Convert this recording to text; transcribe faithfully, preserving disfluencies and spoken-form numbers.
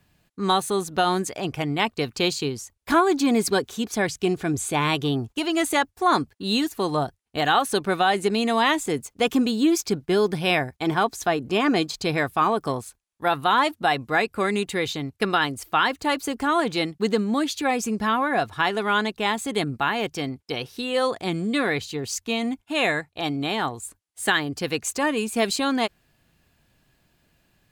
muscles, bones, and connective tissues. Collagen is what keeps our skin from sagging, giving us that plump, youthful look. It also provides amino acids that can be used to build hair and helps fight damage to hair follicles. Revive by Brightcore Nutrition combines five types of collagen with the moisturizing power of hyaluronic acid and biotin to heal and nourish your skin, hair, and nails. Scientific studies have shown that